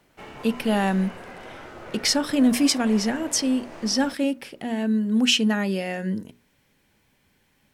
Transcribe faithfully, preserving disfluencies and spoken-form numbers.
Ik, um, ik zag in een visualisatie, zag ik, um, moest je naar je